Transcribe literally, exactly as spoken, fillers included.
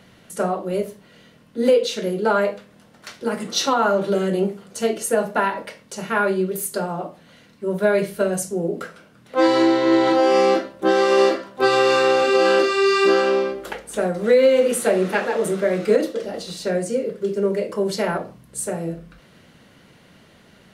Start with, literally like, like a child learning, take yourself back to how you would start your very first walk. So really slowly, in fact that wasn't very good, but that just shows you we can all get caught out. So